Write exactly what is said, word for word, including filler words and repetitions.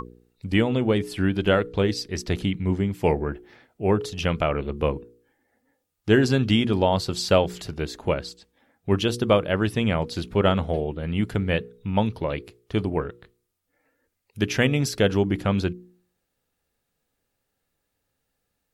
The only way through the dark place is to keep moving forward, or to jump out of the boat. There is indeed a loss of self to this quest, where just about everything else is put on hold and you commit, monk-like, to the work. The training schedule becomes a